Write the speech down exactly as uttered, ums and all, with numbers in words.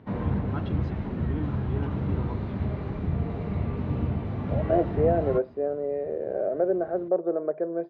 ما عادش ماسك في المدينة المحلية الجديدة برضه. ماشي يعني، بس يعني عماد النحاس برضه لما كان ماسك